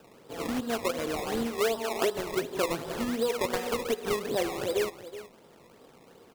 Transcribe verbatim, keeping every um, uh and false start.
vecino, con el amigo, con el desconocido, con la gente que piensa diferente.